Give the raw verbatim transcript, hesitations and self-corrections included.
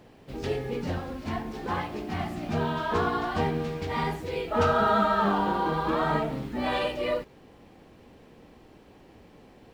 If you don't have to like it, pass me by, pass me by.